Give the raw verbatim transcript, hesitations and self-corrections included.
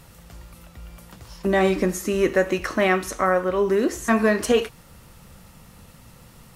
Now you can see that the clamps are a little loose. I'm going to take